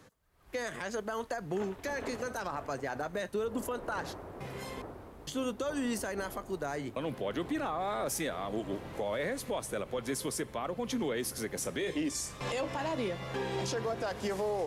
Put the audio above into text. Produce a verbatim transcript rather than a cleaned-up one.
Quem essa pergunta é burro. Quem é que cantava, rapaziada? A abertura do Fantástico. Estudo todo isso aí na faculdade. Ela não pode opinar, assim, a, o, o, qual é a resposta? Ela pode dizer se você para ou continua. É isso que você quer saber? Isso. Eu pararia. Chegou até aqui, eu vou